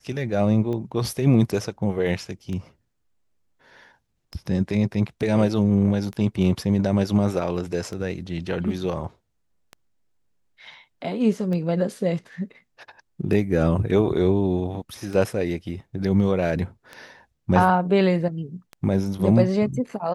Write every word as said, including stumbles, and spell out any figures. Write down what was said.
Que legal, hein? Go- Gostei muito dessa conversa aqui. Tem, tem, tem que pegar mais um, mais um tempinho pra você me dar mais umas aulas dessa daí de, de audiovisual. É isso, amigo, vai dar certo. Legal. Eu, eu vou precisar sair aqui. Deu meu horário. Mas, Ah, beleza, amigo. mas Depois vamos, a gente se fala.